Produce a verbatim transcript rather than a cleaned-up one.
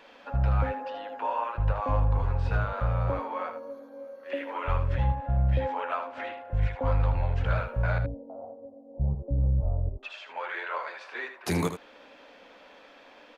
Dai ti porta con sé, ouais. Vivo la vie, vivo la vie, vie quando mon frère è. Ci morirò in street. Tengo